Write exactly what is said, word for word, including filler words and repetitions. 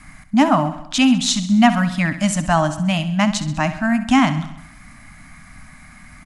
No, James should never hear Isabella's name mentioned by her again.